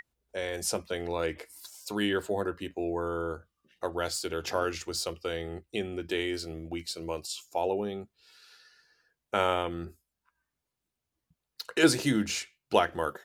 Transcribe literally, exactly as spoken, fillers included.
and something like three or four hundred people were arrested or charged with something in the days and weeks and months following. Um, it was a huge black mark